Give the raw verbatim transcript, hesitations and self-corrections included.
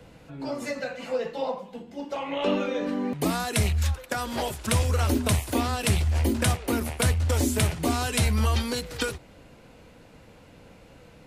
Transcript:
Concéntrate, hijo de toda tu puta madre. Bari, estamos flow Rastafari. Está perfecto ese bari, mami.